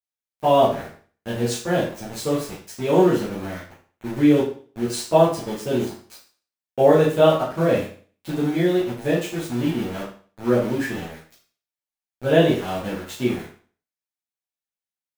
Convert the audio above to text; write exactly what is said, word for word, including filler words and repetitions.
father and his friends and associates, the owners of America, the real responsible citizens, or they fell a prey to the merely adventurous leading of revolutionaries. But anyhow, they were steered.